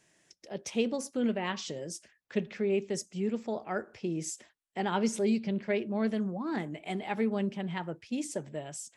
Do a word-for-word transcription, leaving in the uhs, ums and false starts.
A tablespoon of ashes could create this beautiful art piece. And obviously you can create more than one, and everyone can have a piece of this.